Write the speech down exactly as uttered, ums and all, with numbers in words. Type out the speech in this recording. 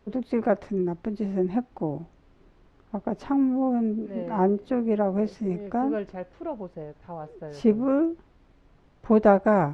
도둑질 같은 나쁜 짓은 했고, 아까 창문 네. 안쪽이라고 했으니까 네, 그걸 잘 풀어보세요. 다 왔어요. 집을 보다가